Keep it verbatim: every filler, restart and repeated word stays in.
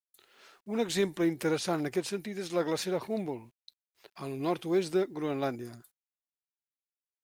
Un exemple interessant en aquest sentit és la glacera Humboldt, al nord-oest de Groenlàndia.